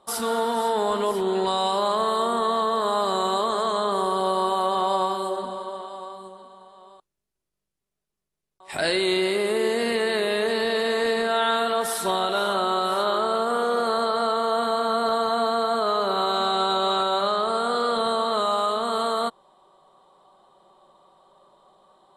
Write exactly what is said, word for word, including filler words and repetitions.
حي على الصلاة